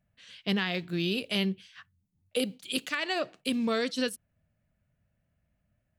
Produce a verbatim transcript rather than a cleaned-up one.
And I agree. And it it kind of emerged as